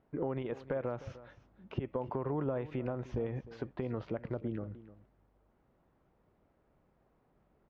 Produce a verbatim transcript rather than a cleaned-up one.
Oni esperas, ke bonkorulaj finance subtenos la knabinon.